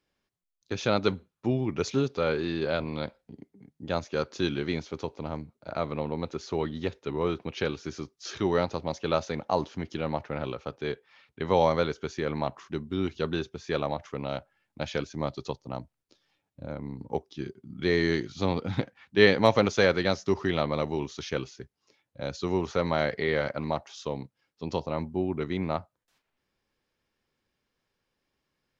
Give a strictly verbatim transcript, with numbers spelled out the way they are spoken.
Jag känner att det borde sluta i en ganska tydlig vinst för Tottenham. Även om de inte såg jättebra ut mot Chelsea så tror jag inte att man ska läsa in allt för mycket i den matchen heller. För att det, det var en väldigt speciell match. Det brukar bli speciella matcher när, när Chelsea möter Tottenham. Um, och det är ju som, det är, man får ändå säga att det är ganska stor skillnad mellan Wolves och Chelsea. Uh, så Wolves hemma är en match som, som Tottenham borde vinna.